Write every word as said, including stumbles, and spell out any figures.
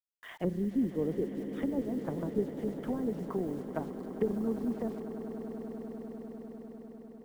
È ridicolo che se lei entra una percentuale di colpa per non risalire